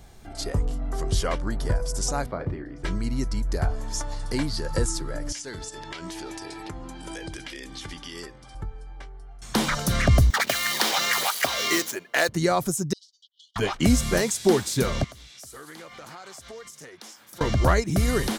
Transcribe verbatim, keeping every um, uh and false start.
Check. From sharp recaps to sci-fi theories and media deep dives, Asia Esterax serves it unfiltered. Let the binge begin. It's an At the Office edition of the East Bank Sports Show. Serving up the hottest sports takes from right here in